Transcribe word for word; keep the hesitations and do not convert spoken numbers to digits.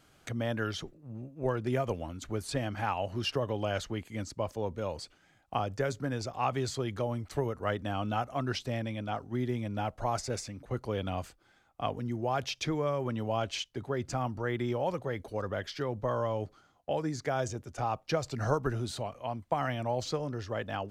Commanders were the other ones with Sam Howell, who struggled last week against the Buffalo Bills. Uh, Desmond is obviously going through it right now, not understanding and not reading and not processing quickly enough. Uh, when you watch Tua, when you watch the great Tom Brady, all the great quarterbacks, Joe Burrow, all these guys at the top, Justin Herbert, who's on firing on all cylinders right now,